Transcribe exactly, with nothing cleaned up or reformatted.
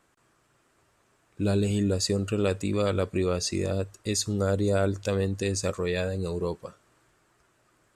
La legislación relativa a la privacidad es un área altamente desarrollada en Europa.